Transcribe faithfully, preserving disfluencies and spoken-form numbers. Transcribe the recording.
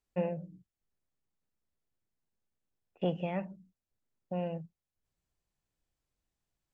हम्म। ठीक है। हम्म।